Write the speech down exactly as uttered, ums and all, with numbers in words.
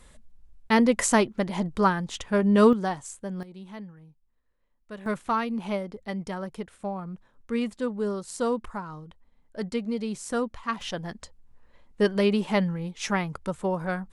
and excitement had blanched her no less than Lady Henry. But her fine head and delicate form breathed a will so proud, a dignity so passionate, that Lady Henry shrank before her.